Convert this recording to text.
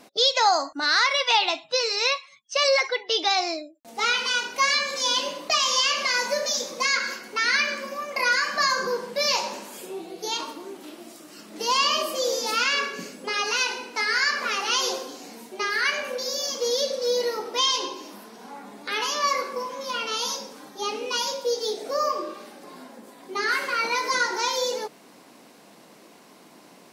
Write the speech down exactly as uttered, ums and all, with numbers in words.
இதோ மாறு வேடத்தில் செல்ல குட்டிகள். வணக்கம், என் பெயர் மதுமிதா. நான் மூன்றாம் வகுப்பு. தேசிய மலர் தாமரை. நான் நீரில் இருப்பேன். அனைவருக்கும் என்னை என்னை பிடிக்கும். நான் அழகாக